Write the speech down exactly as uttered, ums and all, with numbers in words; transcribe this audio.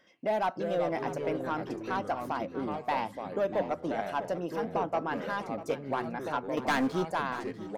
ได้รับอีเมลเนี่ยอาจจะเป็นความผิดพลาดจากฝ่ายอื่นแต่โดยปกติครับจะมีขั้นตอนประมาณ ห้าถึงเจ็ด วันนะครับในการที่จะ